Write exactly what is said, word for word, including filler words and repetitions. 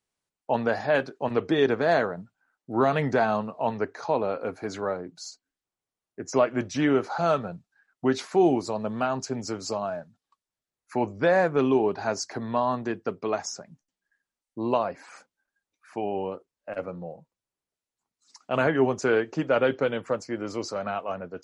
on the head, on the beard of Aaron, running down on the collar of his robes. It's like the dew of Hermon, which falls on the mountains of Zion. For there the Lord has commanded the blessing, life for evermore. And I hope you'll want to keep that open in front of you. There's also an outline of the